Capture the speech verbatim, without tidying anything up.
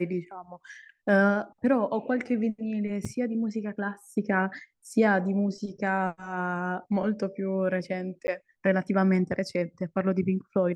diciamo. Uhm, però ho qualche vinile sia di musica classica, sia di musica molto più recente, relativamente recente, parlo di Pink Floyd.